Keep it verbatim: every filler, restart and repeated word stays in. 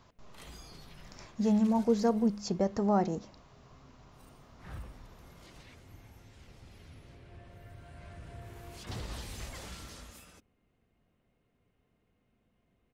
Я не могу забыть тебя, тварей.